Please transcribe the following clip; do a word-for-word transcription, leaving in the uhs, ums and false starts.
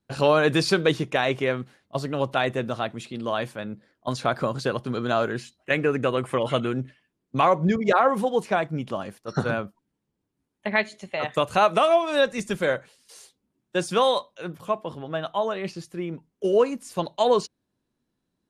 Gewoon, het is een beetje kijken. Als ik nog wat tijd heb, dan ga ik misschien live. En anders ga ik gewoon gezellig doen met mijn ouders. Ik denk dat ik dat ook vooral ga doen. Maar op nieuwjaar bijvoorbeeld ga ik niet live. Dat, uh, dan gaat je te ver. Dat, dat gaat, daarom het is te ver. Dat is wel uh, grappig, want mijn allereerste stream ooit van alles